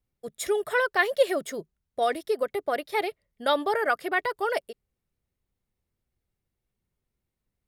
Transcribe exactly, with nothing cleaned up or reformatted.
ଉଚ୍ଛୃଙ୍ଖଳ କାହିଁକି ହେଉଛୁ? ପଢ଼ିକି ଗୋଟେ ପରୀକ୍ଷାରେ ନମ୍ବର ରଖିବାଟା କ'ଣ ଏ